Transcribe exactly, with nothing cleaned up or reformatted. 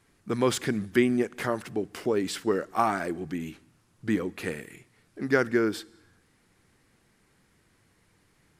the most convenient, comfortable place where I will be, be okay. And God goes,